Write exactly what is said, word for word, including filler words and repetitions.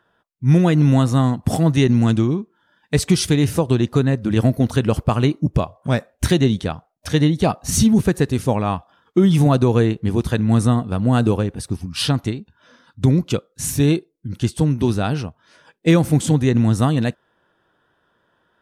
mon N moins un prend des N moins deux. Est-ce que je fais l'effort de les connaître, de les rencontrer, de leur parler ou pas? Ouais. Très délicat. Très délicat. Si vous faites cet effort-là, eux, ils vont adorer, mais votre N moins un va moins adorer parce que vous le chantez. Donc, c'est une question de dosage. Et en fonction des N moins un, il y en a